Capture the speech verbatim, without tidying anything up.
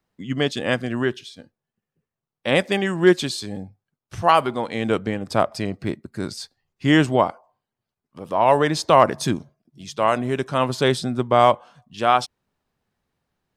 you mentioned Anthony Richardson. Anthony Richardson probably going to end up being a top ten pick because here's why. I've already started, too. You're starting to hear the conversations about Josh